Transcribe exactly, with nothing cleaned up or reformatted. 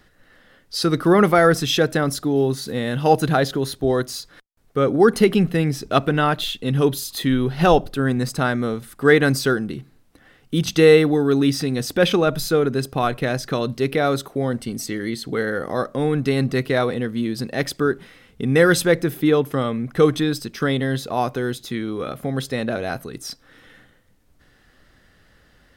So the coronavirus has shut down schools and halted high school sports, but we're taking things up a notch in hopes to help during this time of great uncertainty. Each day, we're releasing a special episode of this podcast called Dickau's Quarantine Series, where our own Dan Dickau interviews an expert in their respective field, from coaches to trainers, authors to uh, former standout athletes.